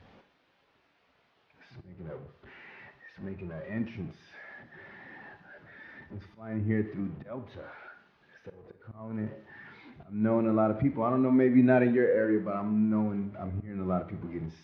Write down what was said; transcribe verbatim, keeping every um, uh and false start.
Just making a, just making an entrance. It's flying here through Delta. Is that what they're calling it? I'm knowing a lot of people. I don't know, maybe not in your area, but I'm knowing, I'm hearing a lot of people getting